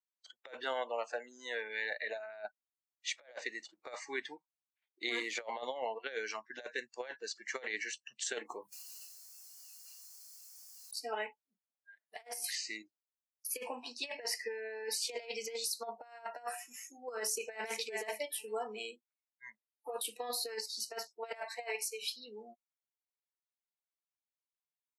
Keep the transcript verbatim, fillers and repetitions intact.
trucs pas bien dans la famille, euh, elle, elle a, je sais pas, elle a fait des trucs pas fous et tout. Et ouais. genre maintenant, en vrai, j'ai un peu de la peine pour elle parce que tu vois, elle est juste toute seule, quoi. C'est vrai. Bah, c'est... c'est compliqué parce que si elle a eu des agissements pas, pas foufou, c'est quand même elle qui les a fait, tu vois, mais quand tu penses ce qui se passe pour elle après avec ses filles, bon.